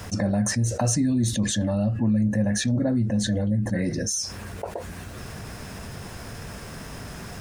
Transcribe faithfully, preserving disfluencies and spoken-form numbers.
Las galaxias ha sido distorsionada por la interacción gravitacional entre ellas.